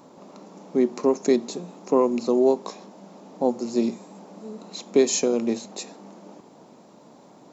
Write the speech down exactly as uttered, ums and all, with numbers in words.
We profit from the work of the specialist.